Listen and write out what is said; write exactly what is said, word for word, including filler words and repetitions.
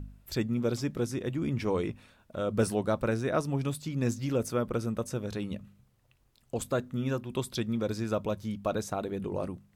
přední verzi Prezi Edu Enjoy bez loga Prezi a s možností nezdílet své prezentace veřejně. Ostatní za tuto střední verzi zaplatí padesát devět dolarů.